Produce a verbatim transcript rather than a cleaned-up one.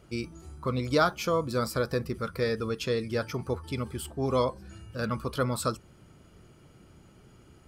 con il ghiaccio bisogna stare attenti perché dove c'è il ghiaccio un pochino più scuro eh, non potremo saltare.